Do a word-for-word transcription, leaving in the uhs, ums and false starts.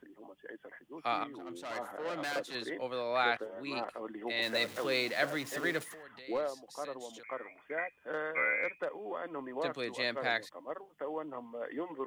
Uh, I'm, I'm sorry, four matches over the last week, and they've played every three to four days since July. Simply a jam-packed